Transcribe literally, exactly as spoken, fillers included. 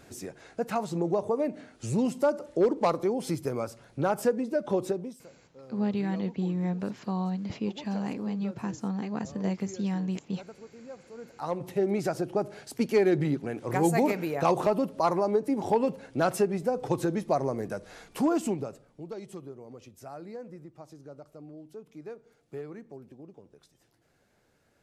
და თავს მოგვახვევენ ზუსტად ორ პარტიულ სისტემას, ნაცების და ქოცების. What do you want to be remembered for in the future? Like when you pass on, like what's the legacy you want to leave behind? ამ თემის ასე ვთქვათ სპიკერები იყვნენ, როგორ გავხადოთ პარლამენტი მხოლოდ ნაცების და ქოცების პარლამენტად. თუ ეს უნდათ, უნდა იცოდე რომ ამაში ძალიან დიდი ფასის გადახდა მოუწევთ კიდევ ბევრი პოლიტიკური კონტექსტით.